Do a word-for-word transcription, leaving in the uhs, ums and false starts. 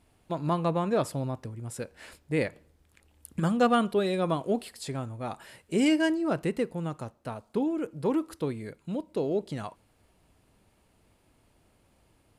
まあ、漫画版ではそうなっております。で、漫画版と映画版大きく違うのが、映画には出てこなかったドル、ドルクというもっと大きな